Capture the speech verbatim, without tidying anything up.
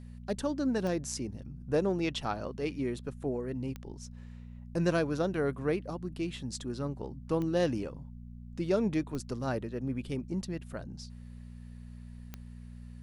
I told him that I had seen him, then only a child, eight years before in Naples, and that I was under great obligations to his uncle, Don Lelio. The young duke was delighted, and we became intimate friends.